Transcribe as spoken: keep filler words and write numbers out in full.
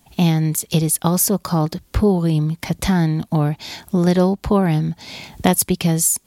And it is also called Purim Katan, or Little Purim. That's because